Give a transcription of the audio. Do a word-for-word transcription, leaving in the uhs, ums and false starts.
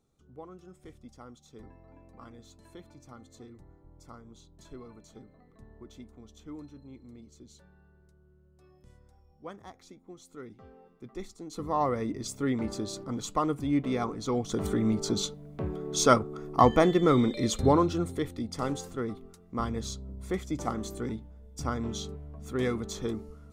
one hundred fifty times two minus fifty times two times two over two, which equals two hundred newton meters. When x equals three, the distance of R A is three meters and the span of the U D L is also three meters. So, our bending moment is one hundred fifty times three minus fifty times three times three over two,